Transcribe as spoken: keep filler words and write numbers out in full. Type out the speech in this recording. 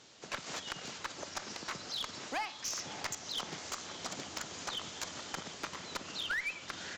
Rex!